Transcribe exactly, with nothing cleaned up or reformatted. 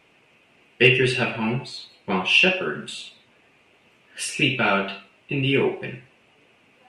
Bakers have homes, while shepherds sleep out in the open.